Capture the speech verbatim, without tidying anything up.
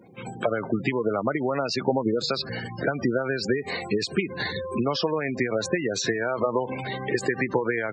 para el cultivo de la marihuana, así como diversas cantidades de speed. No solo en Tierra Estella se ha dado este tipo de